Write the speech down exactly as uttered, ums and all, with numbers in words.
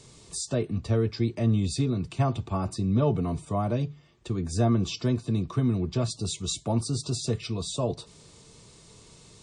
State and Territory and New Zealand counterparts in Melbourne on Friday to examine strengthening criminal justice responses to sexual assault.